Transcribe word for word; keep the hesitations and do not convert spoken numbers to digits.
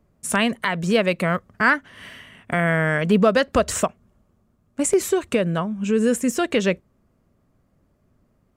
scène habillée avec un, hein, un, des bobettes pas de fond. Mais c'est sûr que non. Je veux dire, c'est sûr que je